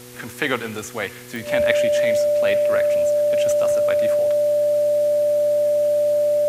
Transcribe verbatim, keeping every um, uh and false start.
configured in this way, so you can't actually change the plate directions. It just does it by default.